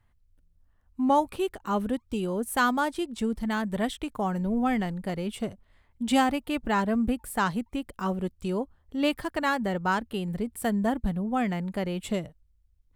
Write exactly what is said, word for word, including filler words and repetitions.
મૌખિક આવૃત્તિઓ સામાજિક જૂથના દૃષ્ટિકોણનું વર્ણન કરે છે, જ્યારે કે પ્રારંભિક સાહિત્યિક આવૃત્તિઓ લેખકના દરબાર કેન્દ્રિત સંદર્ભનું વર્ણન કરે છે.